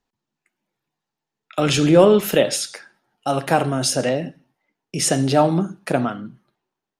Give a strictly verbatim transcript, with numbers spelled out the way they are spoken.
El juliol fresc, el Carme serè i Sant Jaume cremant.